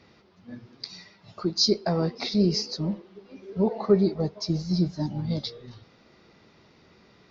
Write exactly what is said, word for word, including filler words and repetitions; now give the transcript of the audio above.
kuki abakristu b'ukuri batizihiza noheli?